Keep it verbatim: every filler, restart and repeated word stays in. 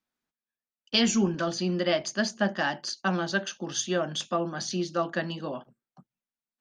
És un dels indrets destacats en les excursions pel massís del Canigó.